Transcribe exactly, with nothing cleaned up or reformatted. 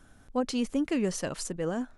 What do you think of yourself, Sibylla?